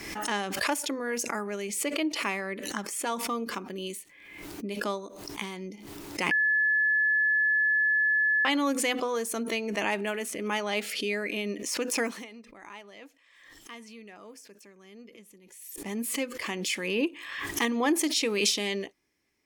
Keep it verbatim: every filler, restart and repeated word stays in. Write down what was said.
of customers are really sick and tired of cell phone companies nickel and dime. Final example is something that I've noticed in my life here in Switzerland, where I live. As you know, Switzerland is an expensive country, and one situation